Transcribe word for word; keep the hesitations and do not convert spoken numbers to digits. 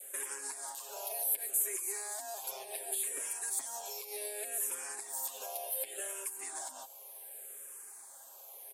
Sexy, yeah. She need to feel me, yeah.